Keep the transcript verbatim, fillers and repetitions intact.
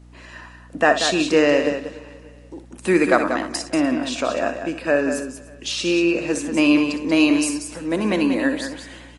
that she did through the government in Australia, because she has named names for many, many years